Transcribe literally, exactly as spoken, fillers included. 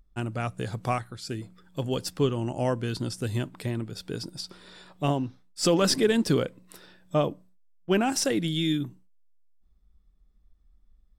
about the hypocrisy of what's put on our business, the hemp cannabis business. Um, so let's get into it. Uh, when I say to you,